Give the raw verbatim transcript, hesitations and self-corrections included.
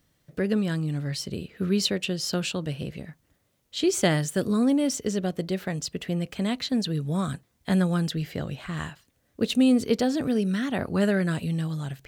Brigham Young University, who researches social behavior. She says that loneliness is about the difference between the connections we want and the ones we feel we have, which means it doesn't really matter whether or not you know a lot of